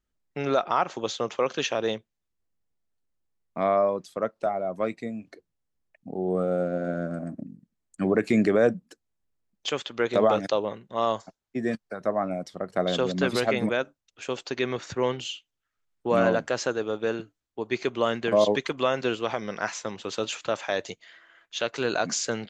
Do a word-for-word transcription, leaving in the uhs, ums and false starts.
لا عارفه بس ما اتفرجتش عليه. اه، واتفرجت على فايكنج و وبريكنج باد. شفت بريكنج باد طبعا. طبعا اه. اكيد انت طبعا اتفرجت على، شفت ما فيش حد بريكنج ما... باد وشفت جيم اوف ثرونز ولا اه. كاسا دي بابيل وبيكي بلايندرز. اه. بيكي بلايندرز واحد من احسن المسلسلات شفتها في حياتي. شكل الاكسنت